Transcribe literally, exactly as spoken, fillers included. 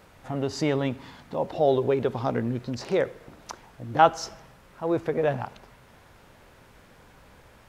from the ceiling to uphold a weight of one hundred newtons here. And that's how we figured that out.